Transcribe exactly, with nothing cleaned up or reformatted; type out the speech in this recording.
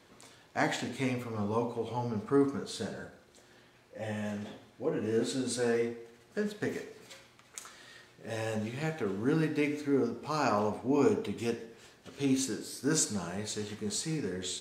actually came from a local home improvement center. And what it is is a fence picket. And you have to really dig through a pile of wood to get a piece that's this nice. As you can see, there's